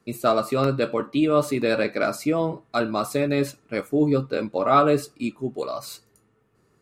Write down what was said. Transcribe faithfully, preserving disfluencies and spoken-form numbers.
instalaciones deportivas y de recreación, almacenes, refugios temporales y cúpulas.